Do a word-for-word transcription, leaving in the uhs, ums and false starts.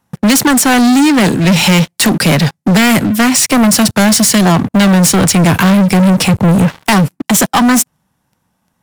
Hvis man så alligevel vil have to katte, hvad, hvad skal man så spørge sig selv om, når man sidder og tænker, ej, jeg vil gerne have en kat mere? Ja, altså, om man